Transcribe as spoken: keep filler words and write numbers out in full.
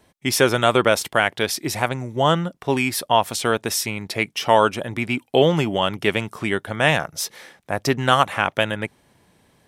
He says another best practice is having one police officer at the scene take charge and be the only one giving clear commands. That did not happen in the